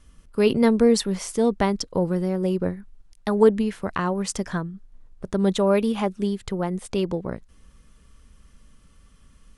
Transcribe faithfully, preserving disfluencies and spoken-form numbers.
Great numbers were still bent over their labor, and would be for hours to come, but the majority had leave to wend stablewards.